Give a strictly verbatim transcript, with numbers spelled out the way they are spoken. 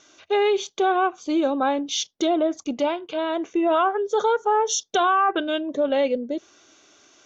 Ich darf Sie um ein stilles Gedenken für unsere verstorbenen Kollegen bitten.